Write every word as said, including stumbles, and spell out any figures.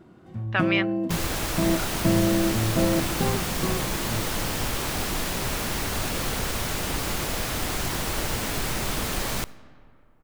También.